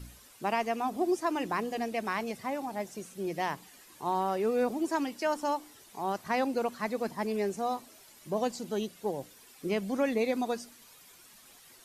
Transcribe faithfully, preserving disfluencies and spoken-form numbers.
말하자면 홍삼을 만드는데 많이 사용을 할 수 있습니다. 어, 요 홍삼을 쪄서 어, 다용도로 가지고 다니면서 먹을 수도 있고, 이제 물을 내려 먹을 수